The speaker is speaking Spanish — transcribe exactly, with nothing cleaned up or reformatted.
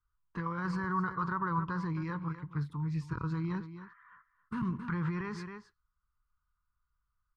Te voy a hacer una otra pregunta seguida porque pues tú me hiciste dos seguidas. ¿Prefieres